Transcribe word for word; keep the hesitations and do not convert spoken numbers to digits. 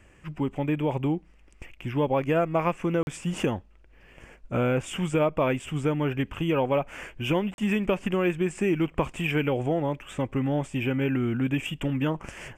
Vous pouvez prendre Eduardo, qui joue à Braga. Marafona aussi. Euh, Souza, pareil, Souza, moi je l'ai pris. Alors voilà, j'en ai utilisé une partie dans la S B C et l'autre partie je vais le revendre, hein, tout simplement, si jamais le, le défi tombe bien.